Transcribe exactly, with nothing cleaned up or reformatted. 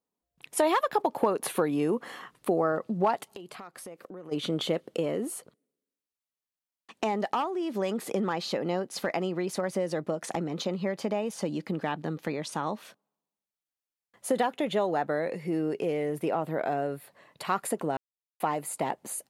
So I have a couple quotes for you for what a toxic relationship is. And I'll leave links in my show notes for any resources or books I mention here today so you can grab them for yourself. So Doctor Jill Weber, who is the author of Toxic Love, Five Steps